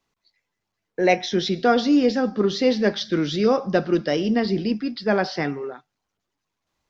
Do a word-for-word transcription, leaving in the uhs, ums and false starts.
L'exocitosi és el procés d'extrusió de proteïnes i lípids de la cèl·lula.